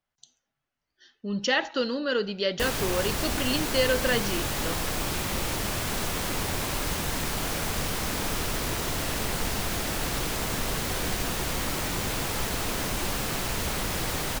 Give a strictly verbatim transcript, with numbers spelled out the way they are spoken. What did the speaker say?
Un certo numero di viaggiatori coprì l'intero tragitto.